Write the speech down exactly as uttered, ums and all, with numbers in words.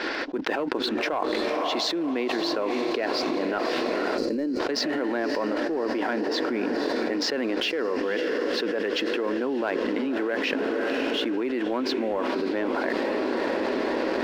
With the help of some chalk, she soon made herself ghastly enough, and then placing her lamp on the floor behind the screen, and setting a chair over it so that it should throw no light in any direction, she waited once more for the vampire.